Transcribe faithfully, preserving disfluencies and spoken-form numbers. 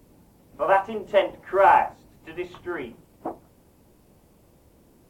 For that intent Christ to this stream